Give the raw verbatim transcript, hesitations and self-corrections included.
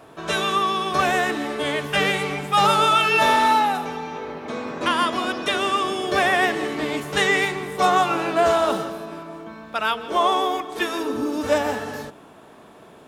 But I won't do that.